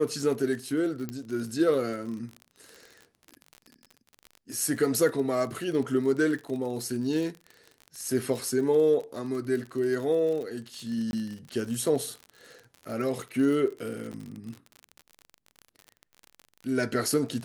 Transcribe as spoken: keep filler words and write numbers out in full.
gentils intellectuels de, de se dire euh, c'est comme ça qu'on m'a appris, donc le modèle qu'on m'a enseigné, c'est forcément un modèle cohérent et qui, qui a du sens. Alors que euh, la personne qui